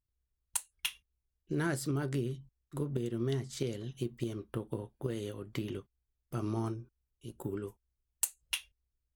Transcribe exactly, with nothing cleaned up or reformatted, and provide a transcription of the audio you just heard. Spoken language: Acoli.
Nas magi gubedo me acel i piem tuko gweyo odilo pa mon i kulu.